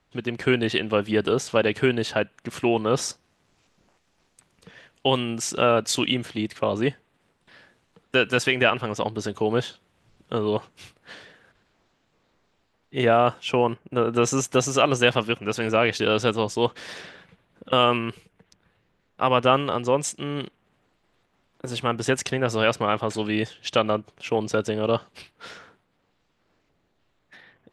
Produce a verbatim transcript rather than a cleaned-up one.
mit dem König involviert ist, weil der König halt geflohen ist und äh, zu ihm flieht quasi. De deswegen der Anfang ist auch ein bisschen komisch. Also, ja, schon. Ne, Das ist, das ist alles sehr verwirrend, deswegen sage ich dir das jetzt auch so. Ähm, aber dann ansonsten, also ich meine, bis jetzt klingt das doch erstmal einfach so wie Standard-Schon-Setting, oder?